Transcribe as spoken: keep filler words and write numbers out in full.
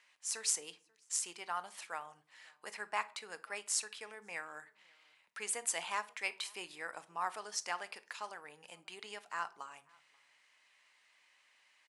Circe, seated on a throne, with her back to a great circular mirror, presents a half-draped figure of marvelous delicate coloring and beauty of outline.